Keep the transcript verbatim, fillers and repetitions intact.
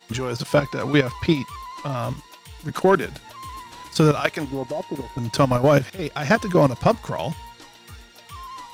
enjoy is the fact that we have Pete um, recorded so that I can go back to this and tell my wife, hey, I had to go on a pub crawl